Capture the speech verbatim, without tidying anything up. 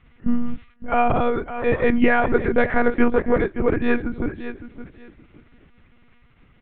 Uh, and, and yeah, that, that kind of feels like what it what it is. Is what it is. Is what it is.